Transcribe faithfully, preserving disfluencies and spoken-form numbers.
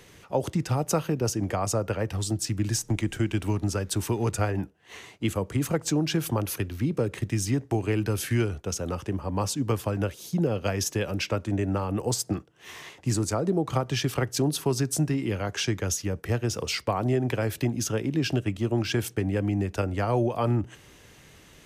Auch die Tatsache, dass in Gaza dreitausend Zivilisten getötet wurden, sei zu verurteilen. E V P-Fraktionschef Manfred Weber kritisiert Borrell dafür, dass er nach dem Hamas-Überfall nach China reiste, anstatt in den Nahen Osten. Die sozialdemokratische Fraktionsvorsitzende Irache García Pérez aus Spanien greift den israelischen Regierungschef Benjamin Netanyahu an.